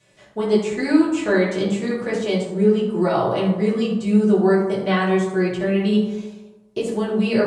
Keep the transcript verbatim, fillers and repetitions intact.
When the true church and true Christians really grow and really do the work that matters for eternity, it's when we are